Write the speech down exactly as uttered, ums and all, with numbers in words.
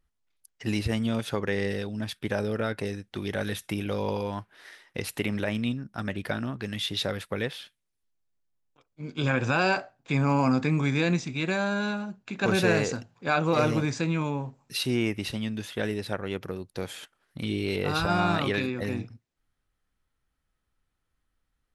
El diseño sobre una aspiradora que tuviera el estilo streamlining americano, que no sé si sabes cuál es. La verdad que no, no tengo idea ni siquiera qué Pues carrera es eh, esa. Algo, algo de eh, diseño. sí, diseño industrial y desarrollo de productos. Y esa, Ah, y ok, el, ok. el-